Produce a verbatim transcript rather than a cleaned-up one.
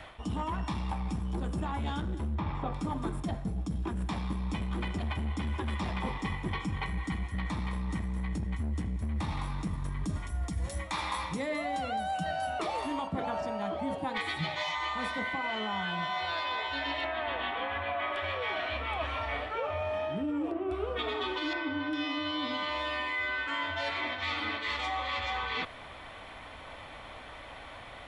Heart to Zion, so come and step, and step, and step, and step. Yes, Slimmer production that give thanks as the fire line.